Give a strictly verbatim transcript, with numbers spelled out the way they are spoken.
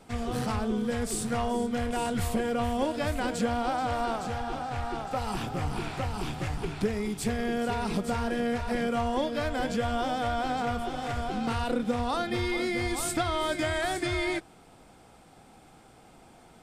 خلصنا من الفراق نجف بیت رهبر عراق نجف مردانی